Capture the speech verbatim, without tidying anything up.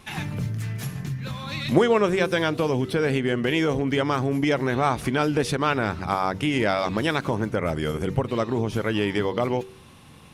Muy buenos días tengan todos ustedes y bienvenidos un día más, un viernes más, final de semana, aquí a las mañanas con Gente Radio. Desde el Puerto de la Cruz, José Reyes y Diego Calvo.